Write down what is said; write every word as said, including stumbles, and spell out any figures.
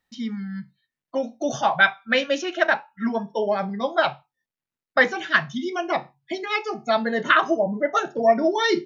ทีมกูกูขอแบบไม่ไม่ใช่แค่แบบรวมตัวมึงต้องแบบไปสถานที่ที่มันแบบให้น่าจดจำไปเลยพาหัวมึงไปเปิดตัวด้วย